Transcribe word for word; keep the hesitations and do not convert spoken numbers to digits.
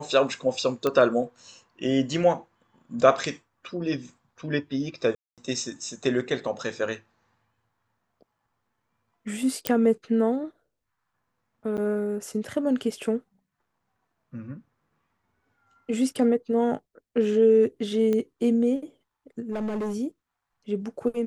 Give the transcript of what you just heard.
confirme, je confirme totalement. Et dis-moi, d'après tous les, tous les pays que tu as visités, c'est- c'était lequel ton préféré? Jusqu'à maintenant, euh, c'est une très bonne question. Mhm. Jusqu'à maintenant, je, j'ai aimé la Malaisie. J'ai beaucoup aimé